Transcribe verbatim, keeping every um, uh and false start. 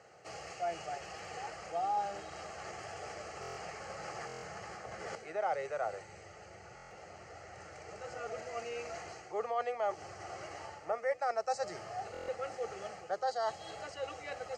Fine fine bye. इधर आ रहे इधर आ रहे। Good morning. Good morning ma'am. Ma'am wait ना, नताशा जी। One photo one photo. Natasha. Natasha रुक यार।